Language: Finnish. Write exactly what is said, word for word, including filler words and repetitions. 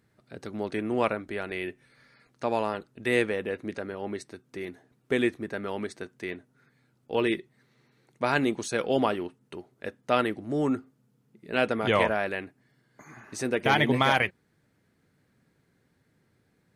että kun me oltiin nuorempia, niin tavallaan D V D:t, mitä me omistettiin, pelit, mitä me omistettiin, oli vähän niin kuin se oma juttu, että tää on niin kuin mun, ja näitä mä Joo. keräilen. Sen takia tää niin kuin ehkä... määrit...